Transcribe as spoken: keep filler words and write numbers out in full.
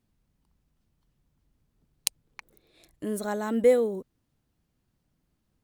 nzagalambeu.